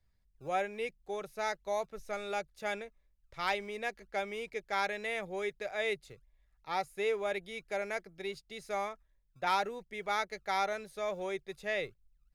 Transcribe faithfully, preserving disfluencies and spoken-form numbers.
Wernicke Korsakoff संलक्षण थायमिनक कमीक कारणेँ होइत अछि आ से वर्गीकरणक दृष्टिसँ दारू पीबाक कारणसँ होइत छै।